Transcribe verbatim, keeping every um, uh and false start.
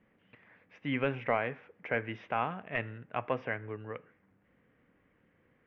Stevens Drive Trevista and Upper Serangoon Road